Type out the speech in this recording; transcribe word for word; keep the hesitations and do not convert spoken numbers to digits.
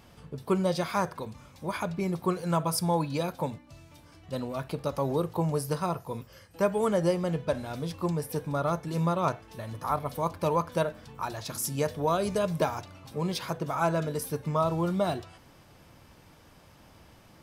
بكل نجاحاتكم، وحابين نكون لنا بصمة وياكم لنواكب تطوركم وازدهاركم. تابعونا دايما ببرنامجكم استثمارات الإمارات لنتعرفوا أكتر وأكتر على شخصيات وايد أبدعت ونجحت بعالم الاستثمار والمال.